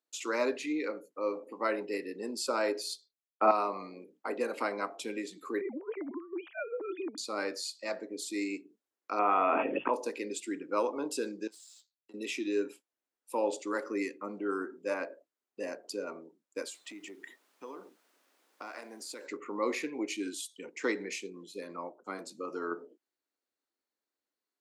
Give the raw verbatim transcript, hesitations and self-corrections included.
strategy of, of providing data and insights, um, identifying opportunities and creating insights, advocacy, uh, health tech industry development, and this initiative falls directly under that that um, that strategic pillar. Uh, and then sector promotion, which is you know trade missions and all kinds of other